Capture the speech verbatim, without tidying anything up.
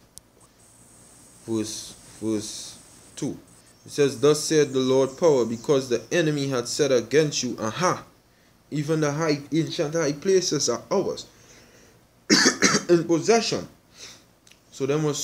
verse, verse two. It says, thus saith the Lord power, because the enemy hath said against you, aha, even the high ancient high places are ours in possession. So there was